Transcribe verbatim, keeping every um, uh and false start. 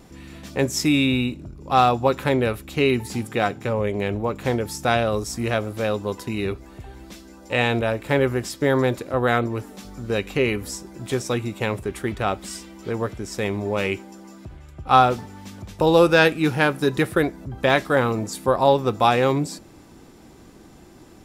and see uh, what kind of caves you've got going and what kind of styles you have available to you, and uh, kind of experiment around with the caves just like you can with the treetops. They work the same way. Uh, below that you have the different backgrounds for all of the biomes.